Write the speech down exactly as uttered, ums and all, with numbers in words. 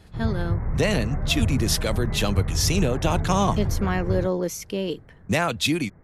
Hello. Then Judy discovered Chumba Casino dot com. It's my little escape. Now Judy